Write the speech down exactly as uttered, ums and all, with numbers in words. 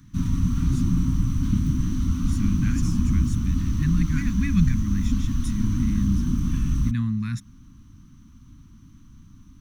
So that's how I'll try to spin it. And like, we have, we have a good relationship too. And, you know, in last